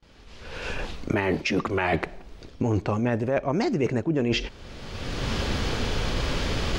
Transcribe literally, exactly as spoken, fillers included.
Mentsük meg, mondta a medve, a medvéknek ugyanis